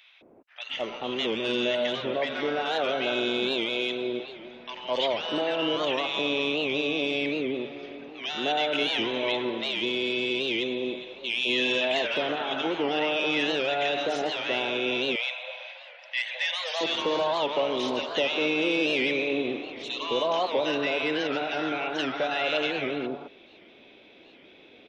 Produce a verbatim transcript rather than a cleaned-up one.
الحمد لله رب العالمين الرحمن الرحيم مالك يوم الدين إياك نعبد وإياك نستعين الصراط المستقيم صراط الذين أنعمت عليهم